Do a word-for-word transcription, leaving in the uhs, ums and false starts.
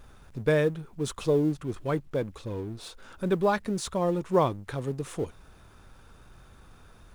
The bed was clothed with white bedclothes, and a black and scarlet rug covered the foot.